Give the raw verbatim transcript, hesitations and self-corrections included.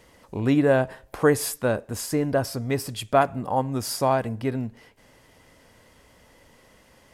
Leader, press the, the send us a message button on this site and get in